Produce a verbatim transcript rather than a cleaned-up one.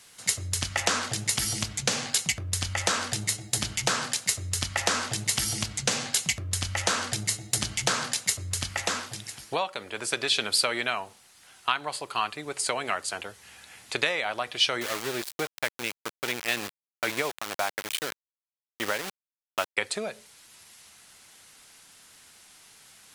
Welcome to this edition of So You Know. I'm Russell Conti with Sewing Art Center. Today I'd like to show you a really swift technique for putting in a yoke on the back of a shirt. You ready? Let's get to it.